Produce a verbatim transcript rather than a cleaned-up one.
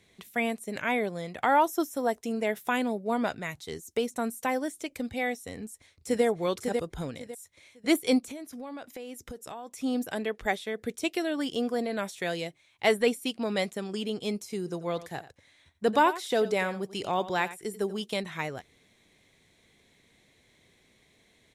France and Ireland are also selecting their final warm-up matches based on stylistic comparisons to their World Cup opponents. This intense warm-up phase puts all teams under pressure, particularly England and Australia, as they seek momentum leading into the World Cup. The box showdown with the All Blacks is the weekend highlight.